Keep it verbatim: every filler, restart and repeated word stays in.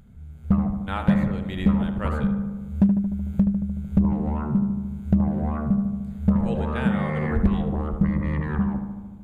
Not necessarily immediately when I press it. Hold it down, it'll repeat.